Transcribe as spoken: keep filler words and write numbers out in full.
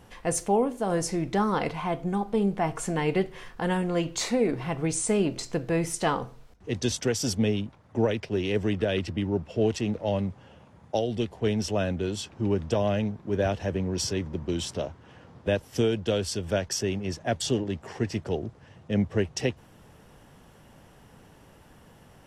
as four of those who died had not been vaccinated and only two had received the booster. It distresses me greatly every day to be reporting on older Queenslanders who are dying without having received the booster. That third dose of vaccine is absolutely critical in protecting